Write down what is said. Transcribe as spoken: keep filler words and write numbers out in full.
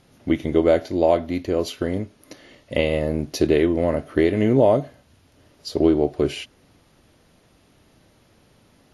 we can go back to the log details screen, and today we want to create a new log. So we will push